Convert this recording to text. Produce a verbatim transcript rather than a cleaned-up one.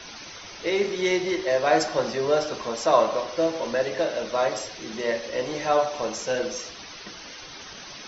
A V A did advise consumers to consult a doctor for medical advice if they have any health concerns.